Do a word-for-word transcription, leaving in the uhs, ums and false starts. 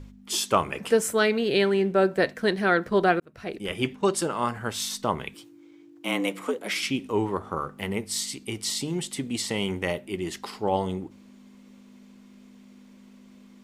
stomach. The slimy alien bug that Clint Howard pulled out of the pipe. Yeah, he puts it on her stomach, and they put a sheet over her, and it's it seems to be saying that it is crawling.